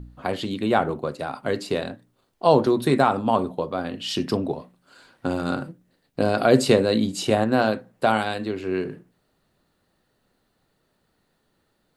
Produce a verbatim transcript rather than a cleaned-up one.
还是一个亚洲国家，而且澳洲最大的贸易伙伴是中国，嗯呃，而且呢，以前呢，当然就是